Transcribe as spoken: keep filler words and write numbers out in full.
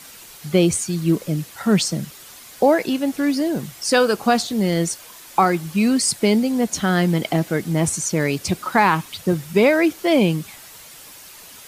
they see you in person or even through Zoom. So the question is, are you spending the time and effort necessary to craft the very thing